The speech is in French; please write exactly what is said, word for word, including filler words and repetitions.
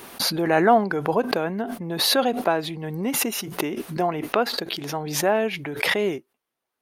de la langue bretonne ne serait pas une nécessité dans les postes qu'ils envisagent de créer.